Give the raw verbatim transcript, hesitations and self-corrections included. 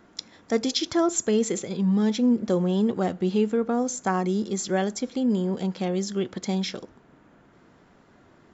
The digital space is an emerging domain where behavioral study is relatively new and carries great potential.